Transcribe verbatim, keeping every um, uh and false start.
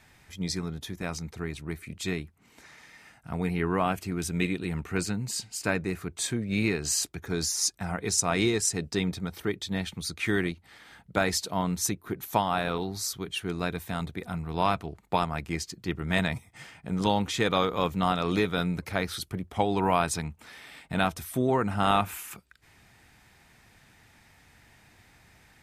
New Zealand in two thousand three as a refugee. Uh, when he arrived, he was immediately imprisoned, stayed there for two years because our S I S had deemed him a threat to national security based on secret files which were later found to be unreliable by my guest, Deborah Manning. In the long shadow of nine eleven, the case was pretty polarising. And after four and a half